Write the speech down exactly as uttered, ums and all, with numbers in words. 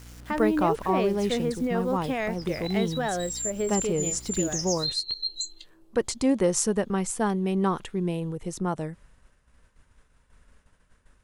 break no off all relations with my wife by legal means, as well as for his that is, to be to divorced. But to do this so that my son may not remain with his mother.